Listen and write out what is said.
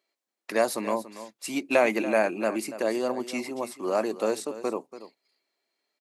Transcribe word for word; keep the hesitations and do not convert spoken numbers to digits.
creas o no. Sí, la, la, la visita va a ayudar muchísimo a sudar y todo eso, pero